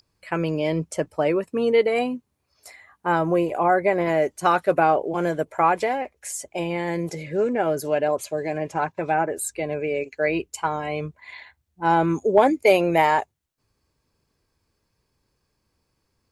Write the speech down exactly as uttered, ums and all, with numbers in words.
coming in to play with me today. Um, we are going to talk about one of the projects, and who knows what else we're going to talk about. It's going to be a great time. Um, one thing that